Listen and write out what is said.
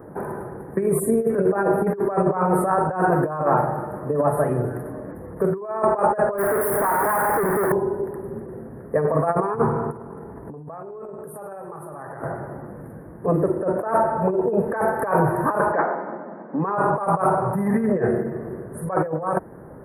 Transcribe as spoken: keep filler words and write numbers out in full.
visi tentang kehidupan bangsa dan negara dewasa ini. Kedua partai politik sepakat untuk yang pertama membangun kesadaran masyarakat untuk tetap mengungkapkan harkat martabat dirinya sebagai warga